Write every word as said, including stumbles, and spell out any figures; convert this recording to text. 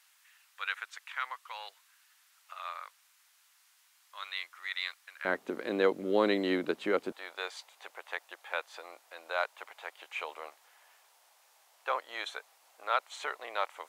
But if it's a chemical uh, on the ingredient and active, and they're warning you that you have to do this to protect your pets and, and that to protect your children, don't use it. Not, certainly not for